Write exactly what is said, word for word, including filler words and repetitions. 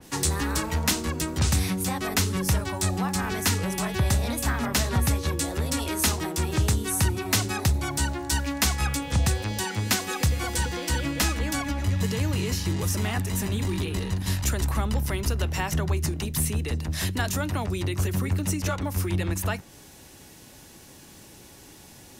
Semantics inebriated. Trends crumble, frames of the past are way too deep-seated. Not drunk nor weeded, clear frequencies drop more freedom. It's like